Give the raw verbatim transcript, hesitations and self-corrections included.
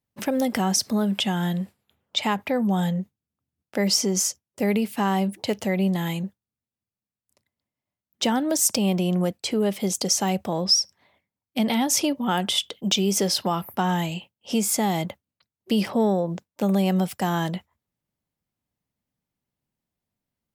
From the Gospel of John, chapter one, verses thirty-five to thirty-nine. John was standing with two of his disciples, and as he watched Jesus walk by, he said, "Behold, the Lamb of God."